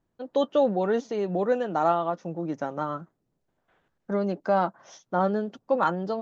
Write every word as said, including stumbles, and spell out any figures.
또 좀 모를 수 모르는 나라가 중국이잖아. 그러니까 나는 쪼끔 안정